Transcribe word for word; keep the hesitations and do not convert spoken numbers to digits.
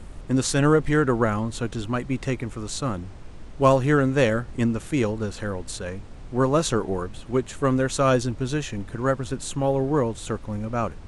In the center appeared a round such as might be taken for the sun, while here and there, in the field, as heralds say, were lesser orbs, which from their size and position could represent smaller worlds circling about it.